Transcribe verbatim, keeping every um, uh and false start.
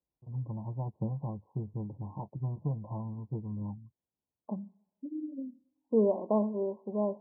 我们可能还是要减少刺激比较好，毕竟健康最重要嘛。嗯，是啊，但是实在